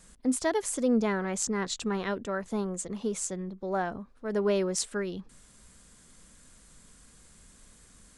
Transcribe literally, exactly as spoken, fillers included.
Instead of sitting down, I snatched my outdoor things and hastened below, for the way was free.